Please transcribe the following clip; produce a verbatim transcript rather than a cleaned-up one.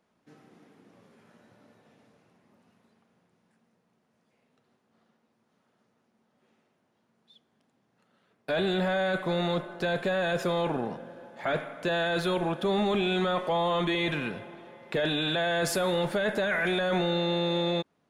ألهاكم التكاثر حتى زرتم المقابر كلا سوف تعلمون